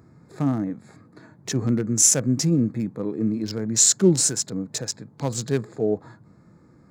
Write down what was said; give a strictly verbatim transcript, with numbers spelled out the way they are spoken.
Five. two hundred seventeen people in the Israeli school system have tested positive for